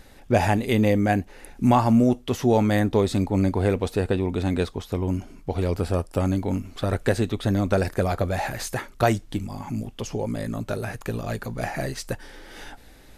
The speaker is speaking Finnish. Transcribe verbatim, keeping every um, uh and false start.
vähän enemmän. Maahanmuutto Suomeen, toisin kuin, niin kuin helposti ehkä julkisen keskustelun pohjalta saattaa niin kuin saada käsityksen, niin on tällä hetkellä aika vähäistä. Kaikki maahanmuutto Suomeen on tällä hetkellä aika vähäistä.